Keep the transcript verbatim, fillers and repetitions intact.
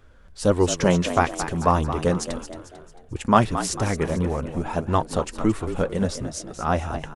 Several strange facts combined against her, which might have staggered anyone who had not such proof of her innocence as I had.